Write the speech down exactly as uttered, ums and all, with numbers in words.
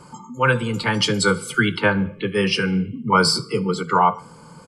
One of the intentions of three ten division was it was a drop